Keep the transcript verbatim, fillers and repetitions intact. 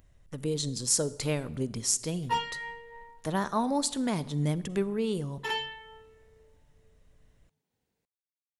The visions are so terribly distinct that I almost imagine them to be real.